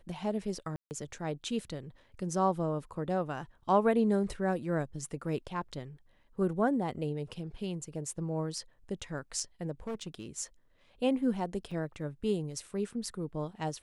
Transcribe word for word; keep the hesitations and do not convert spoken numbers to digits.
the head of his army is a tried chieftain, Gonzalvo of Cordova, already known throughout Europe as the Great Captain, who had won that name in campaigns against the Moors, the Turks, and the Portuguese, and who had the character of being as free from scruple as